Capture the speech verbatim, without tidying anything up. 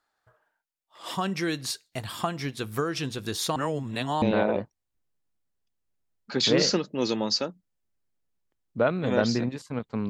hundreds and hundreds of versions of this song. Ne? Kaçıncı Ve... sınıftın o zaman sen? Ben mi? Üniversite. Ben birinci sınıftım.